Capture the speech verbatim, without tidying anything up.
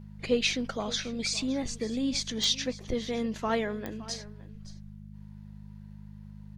The education classroom is seen as the least restrictive environment.